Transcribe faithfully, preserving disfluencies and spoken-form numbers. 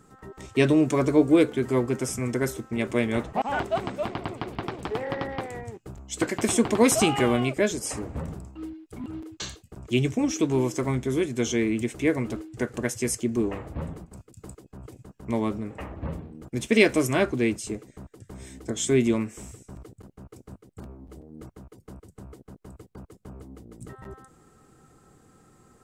Я думаю, про другое, кто играл в джи ти эй San Andreas, тут меня поймет. Что как-то все простенько, вам не кажется? Я не помню, чтобы во втором эпизоде даже или в первом так, так простецки было. Ну ладно. Но теперь я-то знаю, куда идти. Так что идем.